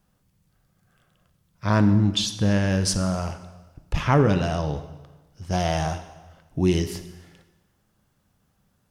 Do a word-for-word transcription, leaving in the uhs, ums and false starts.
And there's a parallel there with